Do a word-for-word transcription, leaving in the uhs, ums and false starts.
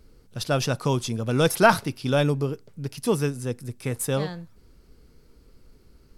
לשלב של הקואוצ'ינג, אבל לא הצלחתי, כי לא היינו, בקיצור, זה, זה, זה קצר. כן.